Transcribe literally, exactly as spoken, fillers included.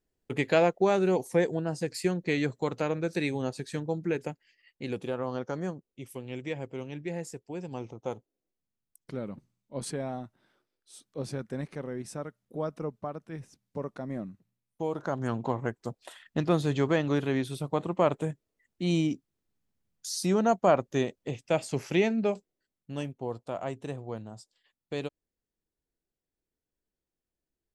Porque cada cuadro fue una sección que ellos cortaron de trigo, una sección completa, y lo tiraron al camión. Y fue en el viaje, pero en el viaje se puede maltratar. Claro. O sea, s- o sea, tenés que revisar cuatro partes por camión. Por camión, correcto. Entonces yo vengo y reviso esas cuatro partes. Y si una parte está sufriendo, no importa, hay tres buenas.